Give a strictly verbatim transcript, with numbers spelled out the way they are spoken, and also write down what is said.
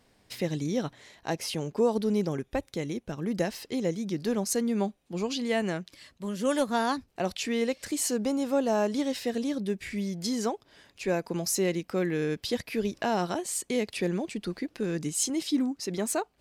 Faire lire, action coordonnée dans le Pas-de-Calais par l'U D A F et la Ligue de l'enseignement. Bonjour Gilliane. Bonjour Laura. Alors tu es lectrice bénévole à Lire et Faire lire depuis dix ans. Tu as commencé à l'école Pierre Curie à Arras et actuellement tu t'occupes des cinéphilous, c'est bien ça ?